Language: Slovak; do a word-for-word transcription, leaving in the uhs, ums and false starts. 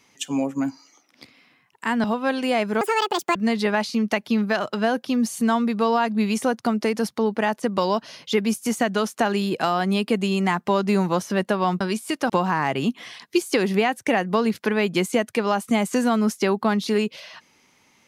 čo môžeme. Áno, hovorili aj v rozhovore pre Športnet, že vašim takým veľ, veľkým snom by bolo, ak by výsledkom tejto spolupráce bolo, že by ste sa dostali uh, niekedy na pódium vo svetovom. Vy ste to pohári. Vy ste už viackrát boli v prvej desiatke, vlastne aj sezónu ste ukončili.